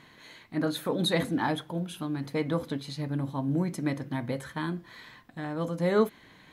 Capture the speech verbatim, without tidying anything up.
En dat is voor ons echt een uitkomst, want mijn twee dochtertjes hebben nogal moeite met het naar bed gaan. Uh, we hadden het heel